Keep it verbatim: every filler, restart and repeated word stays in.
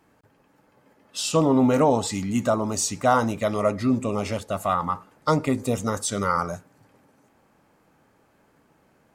Sono numerosi gli italo-messicani che hanno raggiunto una certa fama, anche internazionale.